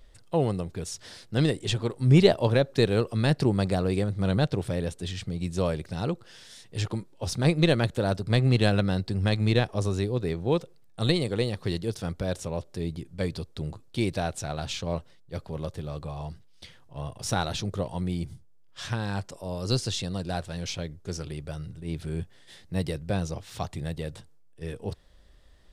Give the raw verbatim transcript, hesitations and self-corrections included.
Ó, mondom, kösz. Na mindegy, és akkor mire a reptérről a metró megállóig, mert a metrófejlesztés is még így zajlik náluk, és akkor azt meg, mire megtaláltuk, meg mire lementünk, meg mire, az azért odébb volt. A lényeg a lényeg, hogy egy ötven perc alatt így bejutottunk két átszállással gyakorlatilag a, a, a szállásunkra, ami hát az összes ilyen nagy látványosság közelében lévő negyedben, ez a Fatih negyed, ott